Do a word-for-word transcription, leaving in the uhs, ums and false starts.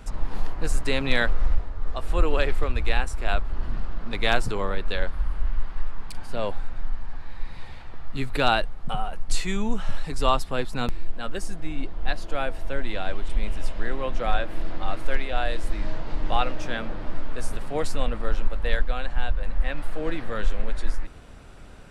This is damn near a foot away from the gas cap, the gas door right there. So you've got uh, two exhaust pipes now. Now this is the S-Drive thirty i, which means it's rear-wheel drive. Uh, thirty i is the bottom trim. This is the four-cylinder version, but they are going to have an M forty version, which is the